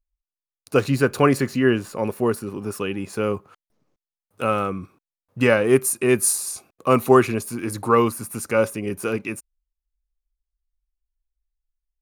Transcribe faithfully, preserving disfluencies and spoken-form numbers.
like she said, twenty-six years on the force with this lady. So, um, yeah, it's it's unfortunate. It's, it's gross. It's disgusting. It's like it's